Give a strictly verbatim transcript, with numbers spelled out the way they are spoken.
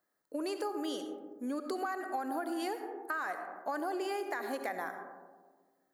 ᱩᱱᱤ ᱫᱚ ᱢᱤᱫ ᱧᱩᱛᱩᱢᱟᱱ ᱚᱱᱚᱬᱦᱤᱭᱟᱹ ᱟᱨ ᱚᱱᱚᱞᱤᱭᱟᱹᱭ ᱛᱟᱦᱮᱸ ᱠᱟᱱᱟ।